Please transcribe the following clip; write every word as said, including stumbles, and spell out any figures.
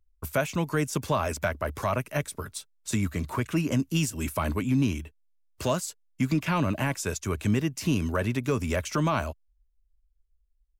Professional-grade supplies backed by product experts, so you can quickly and easily find what you need. Plus, you can count on access to a committed team ready to go the extra mile